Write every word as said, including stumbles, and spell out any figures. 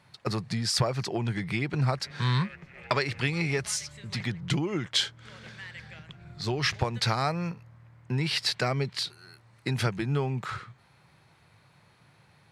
also die es zweifelsohne gegeben hat. Mhm. Aber ich bringe jetzt die Geduld so spontan nicht damit in Verbindung,